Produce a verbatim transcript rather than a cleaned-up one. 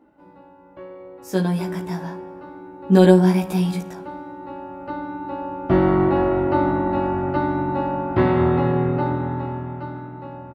その館は呪われていると。